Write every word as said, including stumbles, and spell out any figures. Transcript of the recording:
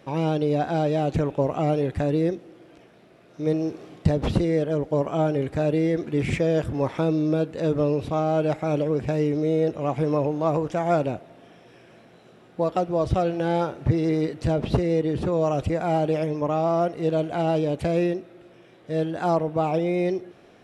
معاني آيات القرآن الكريم من تفسير القرآن الكريم للشيخ محمد بن صالح العثيمين رحمه الله تعالى. وقد وصلنا في تفسير سورة آل عمران إلى الآيتين الأربعين